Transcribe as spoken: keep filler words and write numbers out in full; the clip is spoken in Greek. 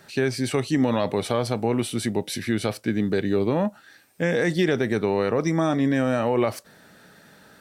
σχέσεις όχι μόνο από εσάς, από όλους τους υποψηφίους αυτή την περίοδο. Ε, γύρεται και το ερώτημα αν είναι όλα αυτά